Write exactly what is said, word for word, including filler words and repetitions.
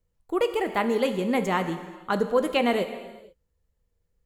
குடிக்கிற தண்ணில என்ன ஜாதி? அது பொது கிணறு.